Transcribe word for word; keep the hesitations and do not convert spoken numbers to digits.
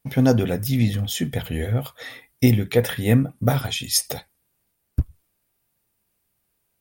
championnat de la division supérieure, est le quatrième barragiste.